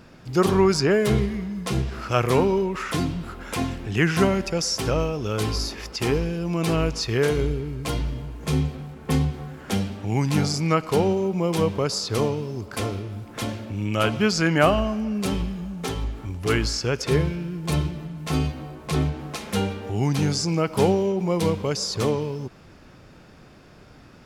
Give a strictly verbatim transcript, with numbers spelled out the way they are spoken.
Друзей хороших лежать осталось в темноте у незнакомого поселка на безымянной высоте. У незнакомого поселка